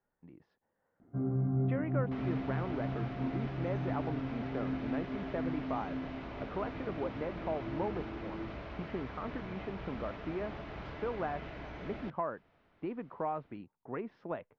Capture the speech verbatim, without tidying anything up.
Jerry Garcia's Round Records released Ned's album Keystone in nineteen seventy-five, a collection of what Ned called moment forms, featuring contributions from Garcia, Phil Lesh, Mickey Hart, David Crosby, Grace Slick,